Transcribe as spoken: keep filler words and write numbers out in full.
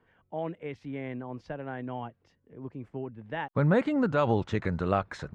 on S E N on Saturday night. Looking forward to that. When making the double chicken deluxe at